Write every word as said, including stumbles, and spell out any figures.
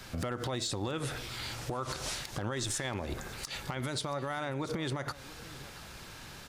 a better place to live, work, and raise a family. I'm Vince Malagrana, and with me is my